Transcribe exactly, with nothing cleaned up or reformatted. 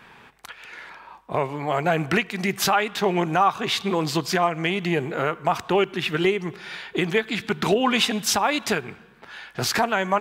Ein Blick in die Zeitung und Nachrichten und sozialen Medien macht deutlich, wir leben in wirklich bedrohlichen Zeiten. Das kann einem